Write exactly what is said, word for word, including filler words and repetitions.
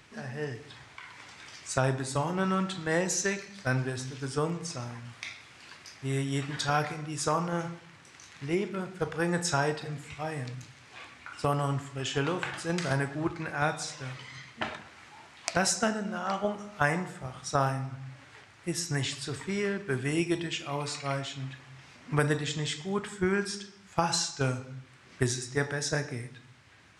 erhält. Sei besonnen und mäßig, dann wirst du gesund sein. Gehe jeden Tag in die Sonne, lebe, verbringe Zeit im Freien. Sonne und frische Luft sind deine guten Ärzte. Lass deine Nahrung einfach sein. Iss nicht zu viel, bewege dich ausreichend. Und wenn du dich nicht gut fühlst, faste, bis es dir besser geht.